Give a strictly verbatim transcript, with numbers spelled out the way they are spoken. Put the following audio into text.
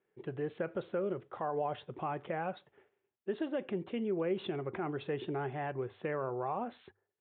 to this episode of Car Wash the Podcast. This is a continuation of a conversation I had with Sarah Ross.